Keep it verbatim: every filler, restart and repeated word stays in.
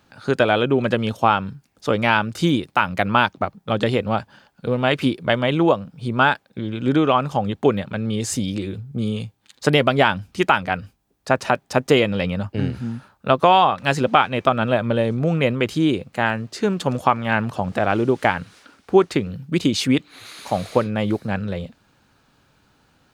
คือแต่ละฤดูมันจะมีความสวยงามที่ต่างกันมากแบบเราจะเห็นว่าใบไม้ผลิใบไม้ร่วงหิมะหรือฤดูร้อนของญี่ปุ่นเนี่ยมันมีสีหรือมีเสน่ห์บางอย่างที่ต่างกันชัดชัดชัดเจนอะไรเงี้ยเนาะแล้วก็งานศิลปะในตอนนั้นแหละมันเลยมุ่งเน้นไปที่การชื่นชมความงามของแต่ละฤดูกาลพูดถึงวิถีชีวิตของคนในยุคนั้นอะไรเงี้ย